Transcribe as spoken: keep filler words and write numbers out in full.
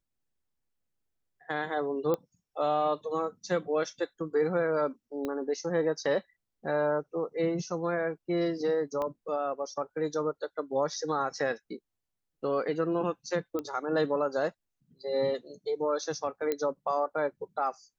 হ্যাঁ হ্যাঁ বন্ধু, আহ তোমার হচ্ছে বয়সটা একটু বের হয়ে উম, মানে বেশি হয়ে গেছে। আহ, তো এই সময় আর কি যে জব বা সরকারি জবের তো একটা বয়স সীমা আছে আর কি। তো এই জন্য হচ্ছে একটু ঝামেলাই বলা যায় যে উম, এই বয়সে সরকারি জব পাওয়াটা একটু টাফ।